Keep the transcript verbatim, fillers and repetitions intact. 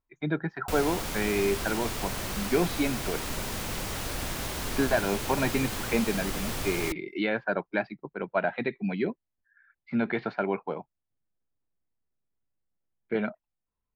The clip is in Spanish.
Siento que ese juego eh, salvó Fortnite. Yo siento eso. Claro, Fortnite tiene su gente en algunos que ya es a lo clásico, pero para gente como yo, siento que esto salvó el juego. Pero